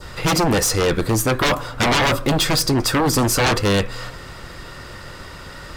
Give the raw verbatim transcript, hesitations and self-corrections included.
hidden this here because they've got a lot of interesting tools inside here.